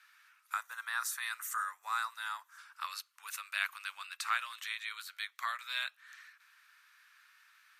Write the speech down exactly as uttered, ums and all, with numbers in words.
I've been a Mavs fan for a while now. I was with them back when they won the title, and J J was a big part of that.